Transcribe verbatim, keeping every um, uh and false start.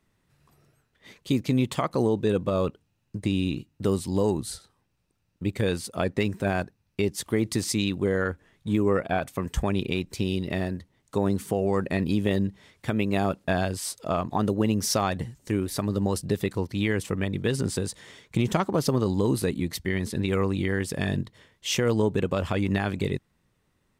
Keith, can you talk a little bit about the those lows? Because I think that it's great to see where you were at from twenty eighteen and going forward, and even coming out as um, on the winning side through some of the most difficult years for many businesses. Can you talk about some of the lows that you experienced in the early years and share a little bit about how you navigated?